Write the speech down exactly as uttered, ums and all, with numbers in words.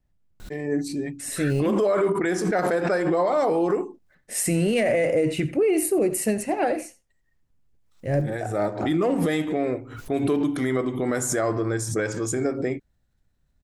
Gente, quando Sim, olha o preço, o café tá igual a ouro. sim, é, é é tipo isso, oitocentos reais. É, a- Exato. E a- não vem com, com todo o clima do comercial do Nespresso. Você ainda tem.